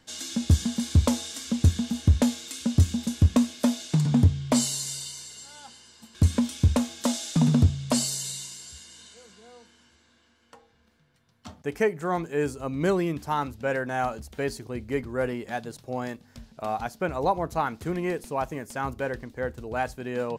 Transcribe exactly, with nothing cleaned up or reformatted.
The kick drum is a million times better now. It's basically gig ready at this point. Uh, I spent a lot more time tuning it, so I think it sounds better compared to the last video.